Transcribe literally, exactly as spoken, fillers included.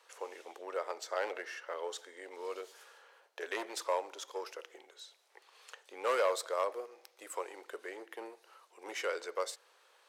von ihrem Bruder Hans Heinrich herausgegeben wurde, Der Lebensraum des Großstadtkindes. Die Neuausgabe, die von Imke Behnken und Michael Sebastian